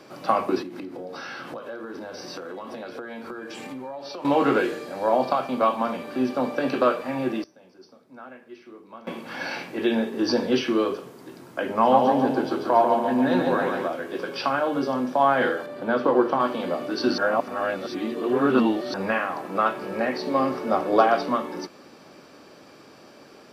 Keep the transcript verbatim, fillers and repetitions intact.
talk with you people, whatever is necessary. One thing I was very encouraged, you are all so motivated, and we're all talking about money. Please don't think about any of these things. It's not an issue of money. It is an issue of acknowledging that there's a problem and then worrying about it. If a child is on fire, and that's what we're talking about, this is our R N C, we're the now, not next month, not last month. It's